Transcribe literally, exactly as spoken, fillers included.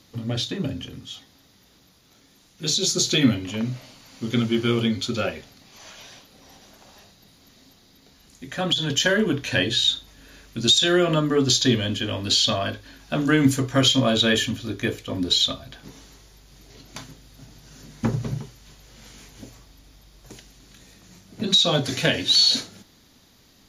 one of my steam engines. This is the steam engine we're going to be building today. It comes in a cherrywood case with the serial number of the steam engine on this side and room for personalisation for the gift on this side. Inside the case